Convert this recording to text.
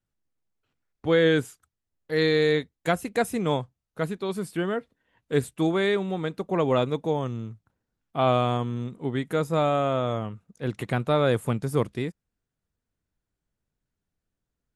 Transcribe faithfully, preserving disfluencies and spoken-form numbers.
Pues eh, casi, casi no. Casi todos streamers. Estuve un momento colaborando con... am, ¿ubicas a el que canta la de Fuentes de Ortiz?